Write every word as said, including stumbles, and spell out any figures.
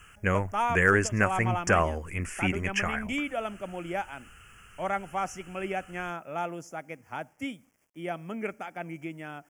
No, there is nothing dull in feeding a child. Dalam kemuliaan. Orang fasik melihatnya lalu sakit hati. Ia menggertakkan giginya